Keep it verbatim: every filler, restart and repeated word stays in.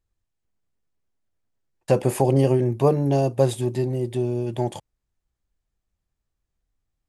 Ça peut fournir une bonne euh, base de données de, d'entreprise.